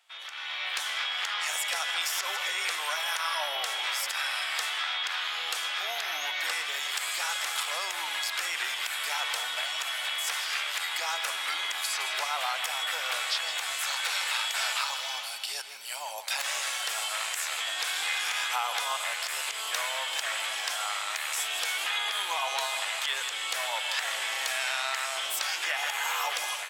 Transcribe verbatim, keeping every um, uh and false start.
has got me so aroused. Ooh, baby, you got the clothes, baby, you got romance, you got the moves, so while I got the chance, I wanna get in your pants. I wanna get in your pants. Ooh, I wanna get in your pants. Yeah, I wanna